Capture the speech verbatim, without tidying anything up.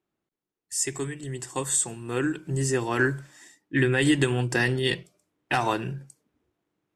Ses communes limitrophes sont Molles, Nizerolles, Le Mayet-de-Montagne, Arronnes.